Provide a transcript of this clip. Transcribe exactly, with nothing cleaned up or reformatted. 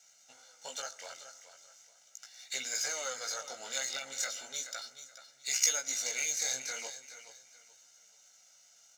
contractual. El deseo de nuestra comunidad islámica sunita es que las diferencias entre los